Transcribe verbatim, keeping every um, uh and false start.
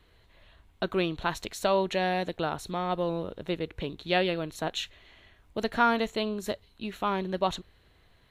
A green plastic soldier, the glass marble, a vivid pink yo-yo and such, were the kind of things that you find in the bottom